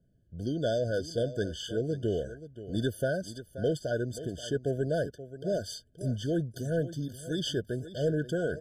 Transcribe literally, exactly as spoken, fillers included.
Blue Nile has something she'll adore. Need it fast? Most items can ship overnight. Plus, enjoy guaranteed free shipping and return.